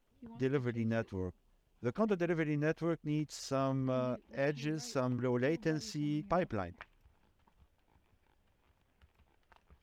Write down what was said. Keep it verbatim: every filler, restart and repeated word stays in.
delivery network. The content delivery network needs some uh, edges, some low latency pipeline.